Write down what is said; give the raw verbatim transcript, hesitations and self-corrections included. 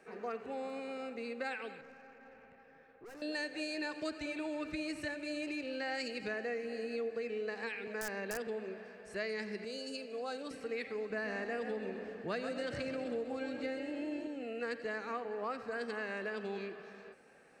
بعضكم ببعض والذين قتلوا في سبيل الله فلن يضل أعمالهم سيهديهم ويصلح بالهم ويدخلهم الجنة عرفها لهم